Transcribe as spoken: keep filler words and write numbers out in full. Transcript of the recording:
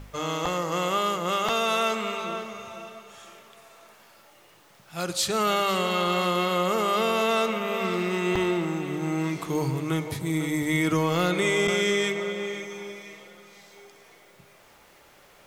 هرچند کهنه پیراهنی